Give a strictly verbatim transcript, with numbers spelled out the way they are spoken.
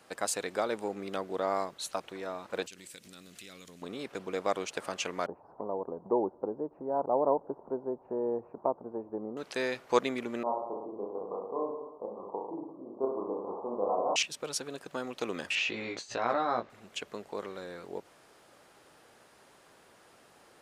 Pe Case Regale vom inaugura statuia regelui Ferdinand I al României pe bulevardul Ștefan cel Mare până la orele douăsprezece, iar la ora optsprezece și patruzeci de minute pornim iluminatul pentru copii și sperăm să vină cât mai multă lume. Și seara, începând cu orele opt